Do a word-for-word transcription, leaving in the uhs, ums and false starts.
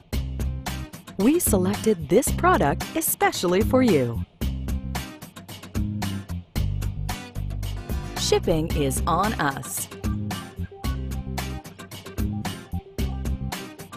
We selected this product especially for you. Shipping is on us.